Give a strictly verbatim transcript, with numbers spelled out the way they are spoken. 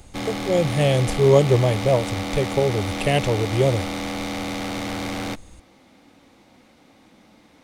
Put one hand through under my belt and take hold of the cantle with the other.